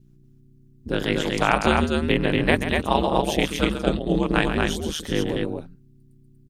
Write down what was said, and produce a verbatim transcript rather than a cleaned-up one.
De resultaten binne net yn alle opsichten om oer nei hûs te skriuwen.